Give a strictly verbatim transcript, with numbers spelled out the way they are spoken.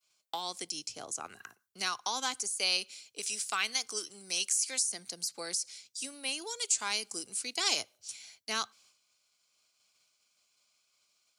all the details on that. Now, all that to say, if you find that gluten makes your symptoms worse, you may want to try a gluten-free diet. Now,